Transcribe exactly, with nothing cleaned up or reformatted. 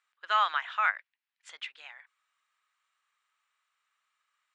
With all my heart, said Tregear.